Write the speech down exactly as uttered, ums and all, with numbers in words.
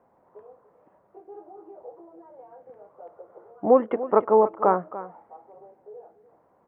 мультик про колобка